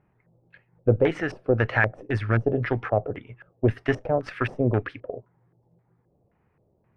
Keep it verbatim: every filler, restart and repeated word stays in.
The basis for the tax is residential property, with discounts for single people.